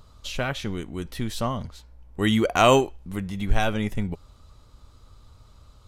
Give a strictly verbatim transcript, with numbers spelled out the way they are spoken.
traction with, with two songs. Were you out? Or did you have anything?